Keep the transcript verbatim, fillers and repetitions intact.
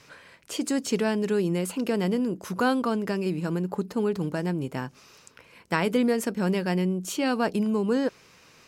치주 질환으로 인해 생겨나는 구강 건강의 위험은 고통을 동반합니다. 나이 들면서 변해가는 치아와 잇몸을